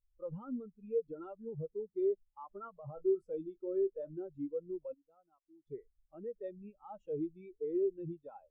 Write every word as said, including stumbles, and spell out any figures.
પ્રધાનમંત્રીએ જણાવ્યું હતું કે આપણા બહાદુર સૈનિકોએ તેમના જીવનનું બલિદાન આપ્યું છે અને તેમની આ શહીદી એળે નહીં જાય.